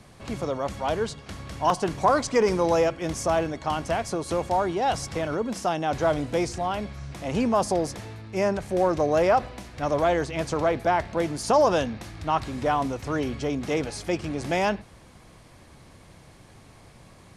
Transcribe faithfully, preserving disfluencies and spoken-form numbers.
For the Rough Riders. Austin Parks getting the layup inside in the contact. So, so far, yes. Tanner Rubenstein now driving baseline, and he muscles in for the layup. Now the Riders answer right back. Braden Sullivan knocking down the three. Jaden Davis faking his man.